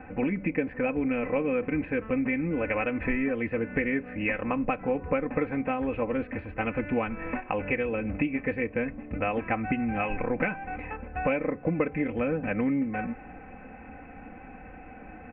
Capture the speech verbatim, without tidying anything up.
Política ens quedava una roda de premsa pendent, la que varen fer Elisabet Pérez i Armand Paco per presentar les obres que s'estan efectuant al que era l'antiga caseta del càmping El Rocà, per convertir-la en un